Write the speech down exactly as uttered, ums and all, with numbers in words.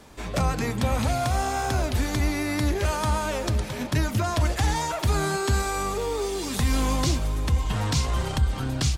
I leave my heart behind if I would ever lose you.